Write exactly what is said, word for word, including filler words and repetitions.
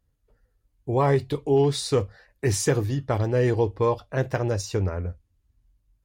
Whitehorse est servi par un aéroport international.